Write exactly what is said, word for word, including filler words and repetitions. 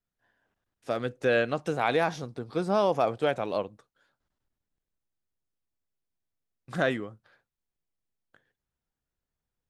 فقامت نطت عليها عشان تنقذها، فقامت وقعت على الارض. ايوه.